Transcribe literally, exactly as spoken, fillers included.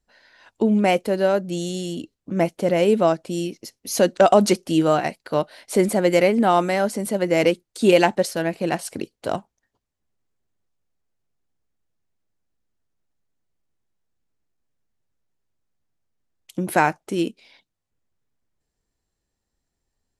un metodo di mettere i voti so- oggettivo, ecco, senza vedere il nome o senza vedere chi è la persona che l'ha scritto. Infatti,